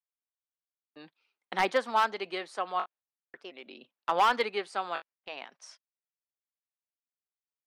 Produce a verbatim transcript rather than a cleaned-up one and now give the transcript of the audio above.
And I just wanted to give someone an opportunity. I wanted to give someone a chance.